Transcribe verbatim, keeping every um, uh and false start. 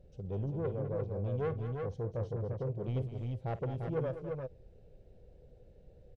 de Lugo, do Miño, o seu paso por Conturís, a policía